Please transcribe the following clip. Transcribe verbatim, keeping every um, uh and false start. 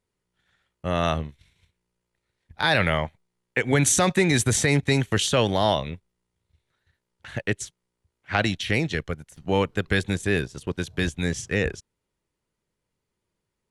Um, I don't know. It, when something is the same thing for so long, it's how do you change it? But it's what the business is. It's what this business is.